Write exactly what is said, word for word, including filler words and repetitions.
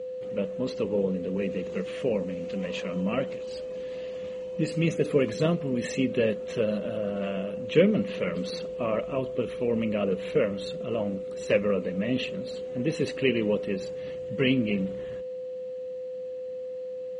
but most of all in the way they perform in international markets. This means that, for example, we see that uh, uh, German firms are outperforming other firms along several dimensions, and this is clearly what is bringing